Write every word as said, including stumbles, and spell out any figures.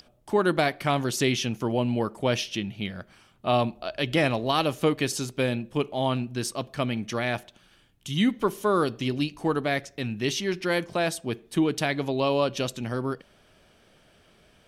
quarterback conversation for one more question here. Um, again, a lot of focus has been put on this upcoming draft. Do you prefer the elite quarterbacks in this year's draft class with Tua Tagovailoa, Justin Herbert?